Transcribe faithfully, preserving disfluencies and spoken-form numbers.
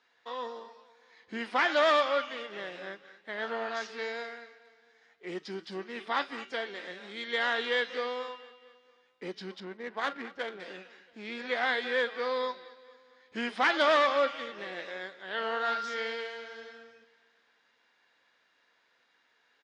ìfálò nílẹ̀ ẹ̀rọ ránṣẹ́ ètùtù ní fáfitẹ̀lẹ̀ ilé ayé tó ètùtù ní fáfitẹ̀lẹ̀ ilé ayé tó ìfálò nílẹ̀ ẹ̀rọ ránṣẹ́.